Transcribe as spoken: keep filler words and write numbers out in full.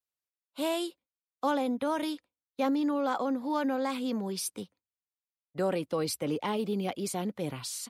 Hei, olen Dori ja minulla on huono lähimuisti. Dori toisteli äidin ja isän perässä.